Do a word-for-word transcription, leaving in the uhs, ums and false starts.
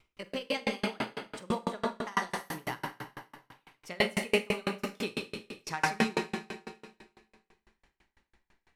회의한 내용을 조목조목 따졌습니다. 젤렌스키 대통령은 특히 자신이